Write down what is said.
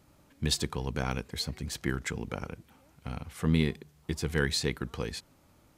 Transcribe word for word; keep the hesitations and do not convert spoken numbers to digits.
mystical about it. There's something spiritual about it. Uh, for me, it's a very sacred place.